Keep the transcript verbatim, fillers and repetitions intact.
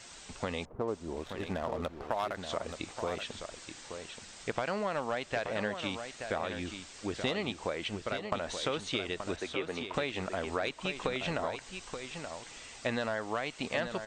zero point eight kilojoules is now on the product side of the equation. If I don't want to write that energy value within an equation, but I want to associate it with a given equation, I write the equation out, and then I write the enthalpy